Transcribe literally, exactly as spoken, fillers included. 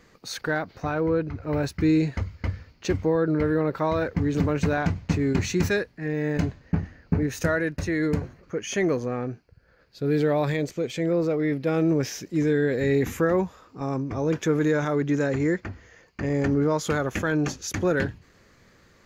scrap plywood, O S B, chipboard, and whatever you want to call it. We're using a bunch of that to sheath it, and we've started to put shingles on. So these are all hand split shingles that we've done with either a fro. Um, I'll link to a video how we do that here. And we've also had a friend's splitter.